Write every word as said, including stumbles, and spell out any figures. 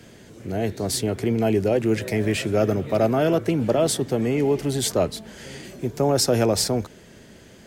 Né? Então, assim, a criminalidade hoje que é investigada no Paraná, ela tem braço também em outros estados. Então, essa relação